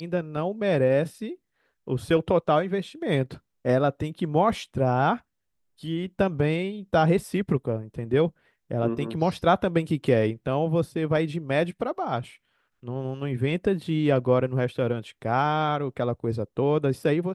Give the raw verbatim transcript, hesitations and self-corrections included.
ainda não merece o seu total investimento. Ela tem que mostrar que também está recíproca, entendeu? Ela tem que Uhum. mostrar também que quer. Então você vai de médio para baixo. Não, não inventa de ir agora no restaurante caro, aquela coisa toda. Isso aí